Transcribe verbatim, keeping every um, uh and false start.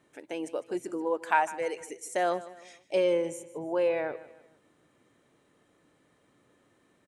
different things, but Pussy Galore Cosmetics itself is where